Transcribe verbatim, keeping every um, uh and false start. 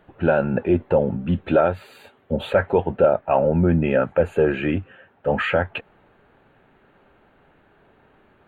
plane étant biplace, on s'accorda à emmener un passager dans chaque